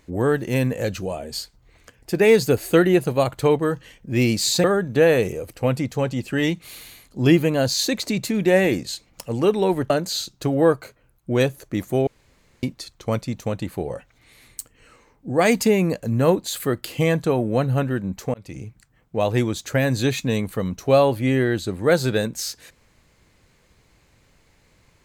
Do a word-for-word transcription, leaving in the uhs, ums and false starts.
Word in Edgewise. Today is the thirtieth of October, the third day of twenty twenty-three, leaving us sixty-two days, a little over months to work with before twenty twenty-four. Writing notes for Canto one hundred twenty, while he was transitioning from twelve years of residence